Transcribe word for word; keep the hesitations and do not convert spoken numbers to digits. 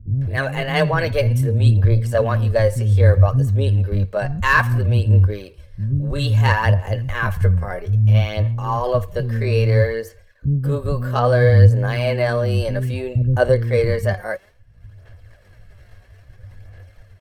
Now, and I want to get into the meet and greet because I want you guys to hear about this meet and greet. But after the meet and greet, we had an after party, and all of the creators, Google Colors, Nyan Ellie, and a few other creators that are